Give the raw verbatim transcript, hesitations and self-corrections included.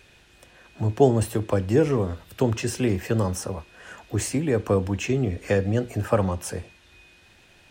Мы полностью поддерживаем, в том числе и финансово, усилия по обучению и обмен информацией.